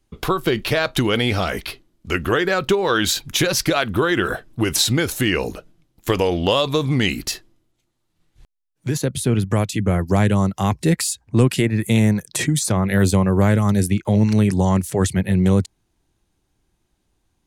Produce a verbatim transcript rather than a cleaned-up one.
The perfect cap to any hike. The great outdoors just got greater with Smithfield. For the love of meat. This episode is brought to you by Ride-On Optics. Located in Tucson, Arizona, Ride-On is the only law enforcement and military